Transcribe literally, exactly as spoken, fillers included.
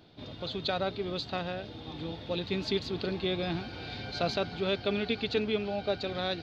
पशु चारा की व्यवस्था है, जो पॉलीथीन सीड्स वितरण किए गए हैं। साथ साथ जो है कम्युनिटी किचन भी हम लोगों का चल रहा है।